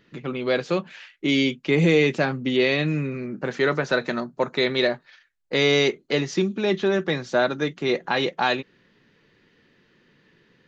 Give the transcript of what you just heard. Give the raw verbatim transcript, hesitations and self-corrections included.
que es el universo y que también prefiero pensar que no, porque mira, eh, el simple hecho de pensar de que hay alguien